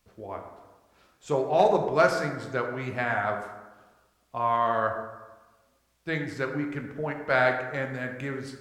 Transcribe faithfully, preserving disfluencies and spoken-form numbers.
It's wild. So all the blessings that we have are things that we can point back and that gives